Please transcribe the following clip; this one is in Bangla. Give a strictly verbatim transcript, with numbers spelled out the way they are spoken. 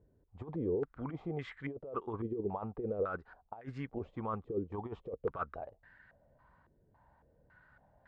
যদিও পুলিশি নিষ্ক্রিয়তার অভিযোগ মানতে নারাজ আইজি পশ্চিমাঞ্চল যোগেশ চট্টোপাধ্যায়।